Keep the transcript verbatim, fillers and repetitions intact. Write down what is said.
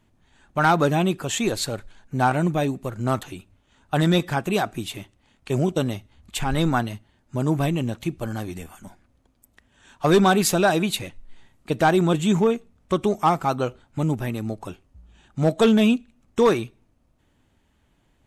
પણ આ બધાની કશી અસર નારણભાઈ ઉપર ન થઈ અને મેં ખાતરી આપી છે કે હું તને છાને માને મનુભાઈને નથી પરણાવી દેવાનો. હવે મારી સલાહ એવી છે કે તારી મરજી હોય તો તું આ કાગળ મનુભાઈને મોકલ, મોકલ નહીં તોય